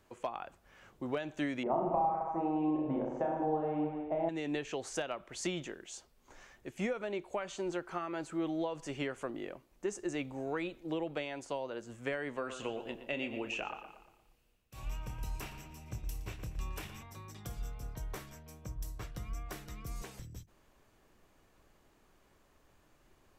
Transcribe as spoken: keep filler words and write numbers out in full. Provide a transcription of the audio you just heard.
five. We went through the unboxing, the assembly, and the initial setup procedures. If you have any questions or comments, we would love to hear from you. This is a great little bandsaw that is very versatile in any wood shop.